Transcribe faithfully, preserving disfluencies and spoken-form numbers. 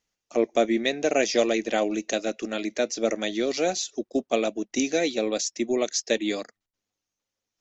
El paviment de rajola hidràulica de tonalitats vermelloses ocupa la botiga i el vestíbul exterior.